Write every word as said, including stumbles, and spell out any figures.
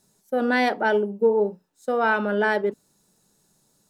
So nayaɓal go'o sowama laaɓi.